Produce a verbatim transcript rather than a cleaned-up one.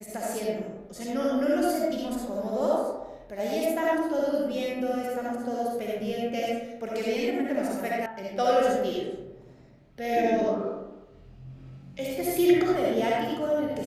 está haciendo. O sea, no, no nos sentimos cómodos, pero ahí estamos todos viendo, estamos todos pendientes, porque evidentemente nos afecta en todos los sentidos. Pero este circo mediático en el que